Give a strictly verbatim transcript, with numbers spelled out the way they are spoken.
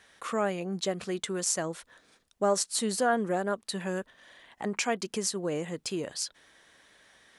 crying gently to herself, whilst Suzanne ran up to her and tried to kiss away her tears.